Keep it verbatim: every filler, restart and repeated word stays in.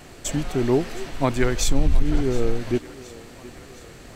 Ensuite l'eau en direction du, euh, des